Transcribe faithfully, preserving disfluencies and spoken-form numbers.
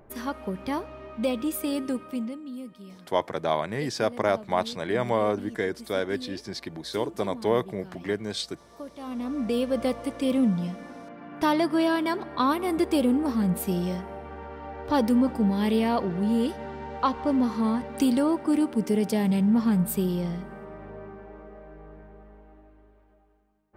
සහ කොටා දැඩිසේ දුක් විඳ මිය ගියා. Това предаване и сега правят мач, нали, ама вика, ето това е вече истински боксер, та на той, ако му погледнеш... කොටා නම් දේවදත්ත තෙරුන්ය. තලගොයා නම් ආනන්ද තෙරුන් වහන්සේය. පදුම කුමාරයා වූයේ අප මහා තිලෝකුරු බුදුරජාණන් වහන්සේය.